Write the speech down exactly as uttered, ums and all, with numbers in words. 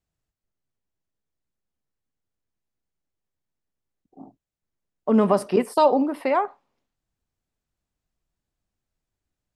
Und um was geht's da ungefähr?